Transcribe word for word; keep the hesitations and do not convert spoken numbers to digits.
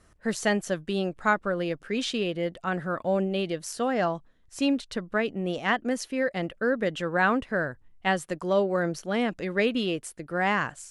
Her sense of being properly appreciated on her own native soil seemed to brighten the atmosphere and herbage around her, as the glowworm's lamp irradiates the grass.